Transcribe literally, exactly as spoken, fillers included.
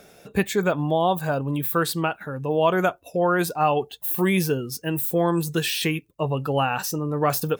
The picture that Mauve had when you first met her, the water that pours out freezes and forms the shape of a glass, and then the rest of it